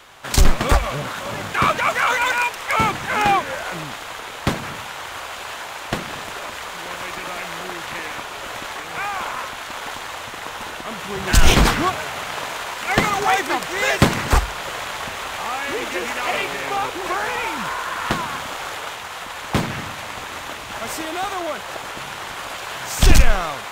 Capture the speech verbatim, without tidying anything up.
Go, go, go, go, go, go! Why did I move here? I'm bringing out. I got away from this! I'm getting out of here. My brain! I see another one! Sit down!